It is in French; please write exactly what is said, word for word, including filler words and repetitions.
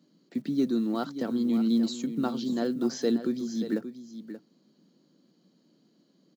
Pupille de noir termine une ligne submarginale d'ocelles peu visible.